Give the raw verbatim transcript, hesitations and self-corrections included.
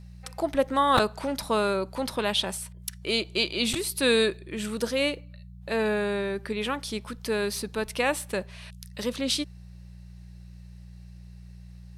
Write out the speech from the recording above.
complètement euh, contre, euh, contre la chasse. Et, et, et juste, euh, je voudrais euh, que les gens qui écoutent euh, ce podcast réfléchissent